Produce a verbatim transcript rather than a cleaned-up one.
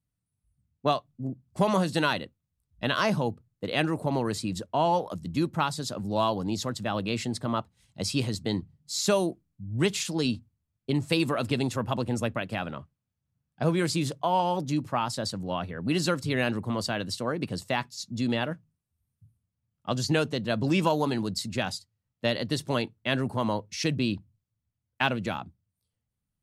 Well, Cuomo has denied it. And I hope that Andrew Cuomo receives all of the due process of law when these sorts of allegations come up, as he has been so richly in favor of giving to Republicans like Brett Kavanaugh. I hope he receives all due process of law here. We deserve to hear Andrew Cuomo's side of the story because facts do matter. I'll just note that uh, Believe All Women would suggest that at this point, Andrew Cuomo should be out of a job.